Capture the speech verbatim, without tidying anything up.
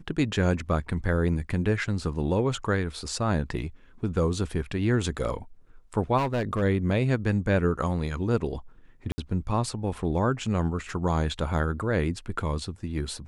to be judged by comparing the conditions of the lowest grade of society with those of fifty years ago. For while that grade may have been bettered only a little, it has been possible for large numbers to rise to higher grades because of the use of